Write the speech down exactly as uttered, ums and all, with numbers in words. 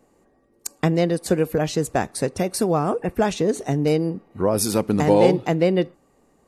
and then it sort of flushes back. So it takes a while. It flushes and then rises up in the and bowl, then, and then it